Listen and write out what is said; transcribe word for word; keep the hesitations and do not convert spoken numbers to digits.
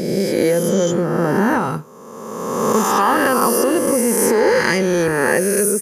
jetzt, ja, und Frauen dann auch so eine Position einnehmen. Also das ist